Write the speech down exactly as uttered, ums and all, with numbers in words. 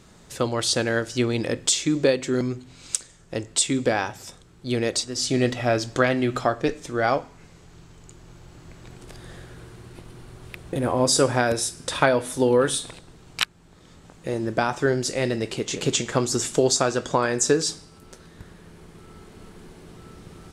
Fillmore Center, viewing a two-bedroom and two-bath unit. This unit has brand new carpet throughout, and it also has tile floors in the bathrooms and in the kitchen. The kitchen comes with full-size appliances.